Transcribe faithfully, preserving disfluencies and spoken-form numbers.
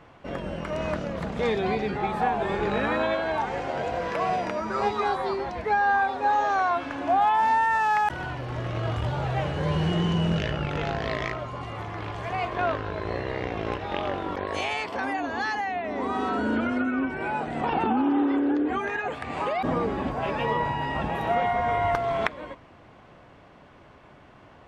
Que lo vienen pisando,